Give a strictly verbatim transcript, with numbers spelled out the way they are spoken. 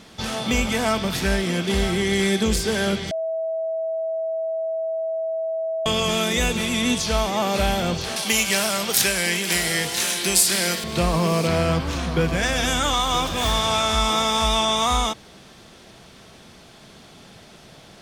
نقام خيالي دوست یا بیچارم میگم خیلی دوست دارم بده آقا